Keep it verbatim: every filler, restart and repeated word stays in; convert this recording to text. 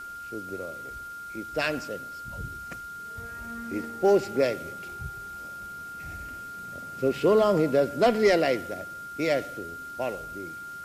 Shudra. He's nonsense. He's postgraduate. So, so long he does not realize that, he has to follow the